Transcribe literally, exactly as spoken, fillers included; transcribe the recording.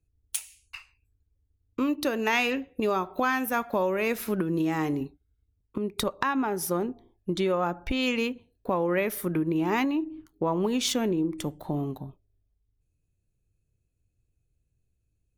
Mto Nile ni wa kwanza kwa urefu duniani. Mto Amazon ndio wa pili kwa urefu duniani, wa mwisho ni mto Kongo.